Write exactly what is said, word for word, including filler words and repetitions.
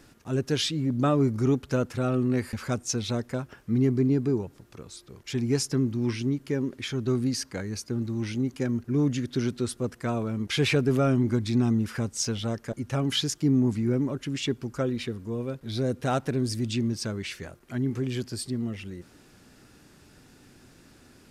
Ale też i małych grup teatralnych w chatce Żaka mnie by nie było po prostu. Czyli jestem dłużnikiem środowiska, jestem dłużnikiem ludzi, którzy tu spotkałem. Przesiadywałem godzinami w chatce Żaka i tam wszystkim mówiłem, oczywiście pukali się w głowę, że teatrem zwiedzimy cały świat. Oni mówili, że to jest niemożliwe.